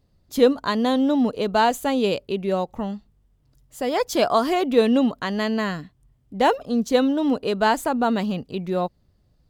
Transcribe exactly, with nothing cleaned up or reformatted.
kyɛm anan no mu ebaasa yɛ aduɔkron. Sɛ yɛkyɛ ɔha aduonum anan a, dɛm nkyɛm no mu ebaasa ba ma hɛn aduɔkron.